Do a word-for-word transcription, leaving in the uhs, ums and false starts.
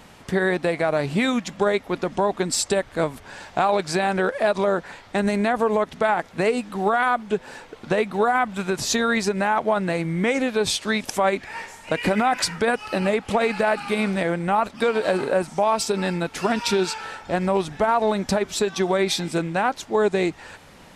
period, they got a huge break with the broken stick of Alexander Edler, and they never looked back. They grabbed, they grabbed the series in that one. They made it a street fight. The Canucks bit, and they played that game. They were not good as, as Boston in the trenches and those battling type situations, and that's where they